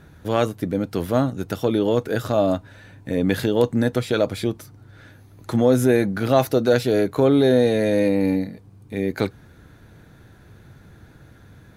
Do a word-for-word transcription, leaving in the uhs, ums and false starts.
החברה הזאת היא באמת טובה, זה אתה יכול לראות איך המחירות נטו שלה פשוט כמו איזה גרף, אתה יודע שכל...